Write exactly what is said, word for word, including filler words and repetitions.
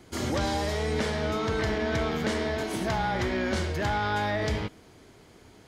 Where you live is how you die.